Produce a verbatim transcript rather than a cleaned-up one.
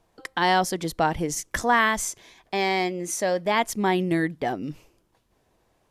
I also just bought his class, and so that's my nerddom.